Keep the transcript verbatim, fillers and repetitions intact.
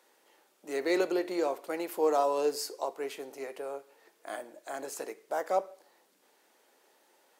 The availability of twenty-four hours operation theatre and anesthetic backup,